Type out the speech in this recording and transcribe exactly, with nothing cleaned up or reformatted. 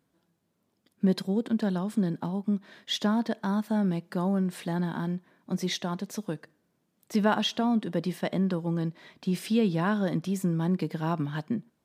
Mit rot unterlaufenden Augen starrte Arthur McGowan Flanner an, und sie starrte zurück. Sie war erstaunt über die Veränderungen, die vier Jahre in diesen Mann gegraben hatten.